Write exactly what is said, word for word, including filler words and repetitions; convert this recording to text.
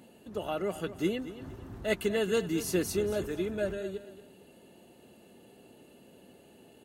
غير الدين أكن هذا ديساسي أدري مرايا